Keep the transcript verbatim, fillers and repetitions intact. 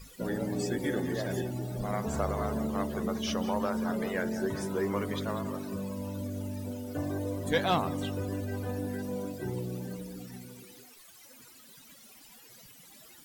آقای موسیقی رو میشنید. منم سلام عرض می‌کنم خدمت شما و همه عزیزایی که صدای ما رو میشنون. تئاتر